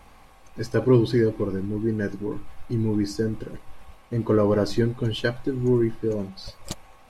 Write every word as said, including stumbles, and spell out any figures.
Está producida por The Movie Network y Movie Central, en colaboración con Shaftesbury Films.